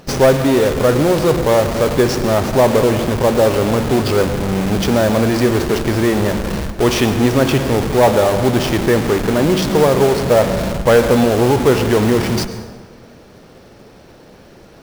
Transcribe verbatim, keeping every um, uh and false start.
Слабее прогнозов, соответственно, слабые розничные продажи мы тут же начинаем анализировать с точки зрения очень незначительного вклада в будущие темпы экономического роста, поэтому вэ вэ пэ ждем не очень